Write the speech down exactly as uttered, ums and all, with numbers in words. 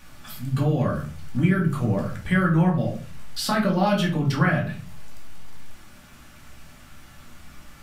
gore, weirdcore, paranormal, psychological dread.